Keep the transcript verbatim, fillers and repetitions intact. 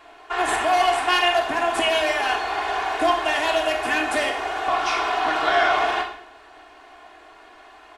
The smallest man in the penalty area got the head of the county. McLeod.